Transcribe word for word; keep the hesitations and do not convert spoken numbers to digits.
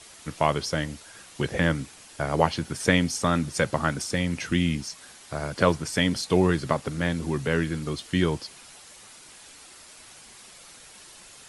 Father sang with him, uh, watches the same sun set behind the same trees, uh, tells the same stories about the men who were buried in those fields.